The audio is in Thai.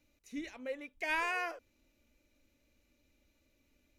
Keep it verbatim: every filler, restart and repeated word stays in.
ที่อเมริกา